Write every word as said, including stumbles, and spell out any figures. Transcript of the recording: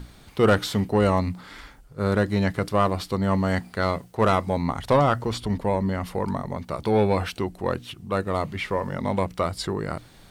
törekszünk olyan regényeket választani, amelyekkel korábban már találkoztunk valamilyen formában, tehát olvastuk, vagy legalábbis valamilyen adaptációját